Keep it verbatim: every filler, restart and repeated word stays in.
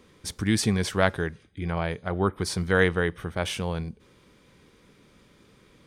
producing this record, you know, I, I worked with some very, very professional and